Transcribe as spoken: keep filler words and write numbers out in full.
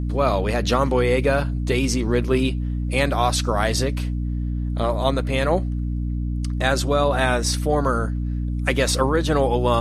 well, we had John Boyega, Daisy Ridley, and Oscar Isaac uh, on the panel, as well as former, I guess, original alum